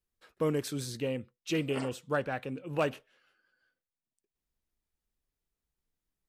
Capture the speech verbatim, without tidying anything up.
Bo Nix loses game. Jayden Daniels right back in. Like,